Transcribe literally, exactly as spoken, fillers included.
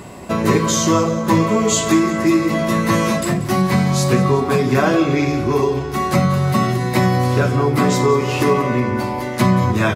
Έξω από το σπίτι στέκομαι για λίγο, φτιάχνομαι στο χιόνι